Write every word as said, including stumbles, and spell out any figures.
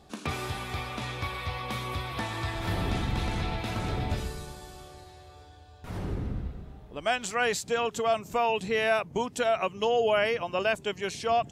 The men's race still to unfold here. Buta of Norway on the left of your shot.